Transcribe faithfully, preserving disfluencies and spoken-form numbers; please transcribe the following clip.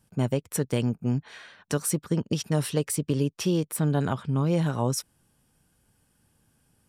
mehr wegzudenken. Doch sie bringt nicht nur Flexibilität, sondern auch neue Herausforderungen.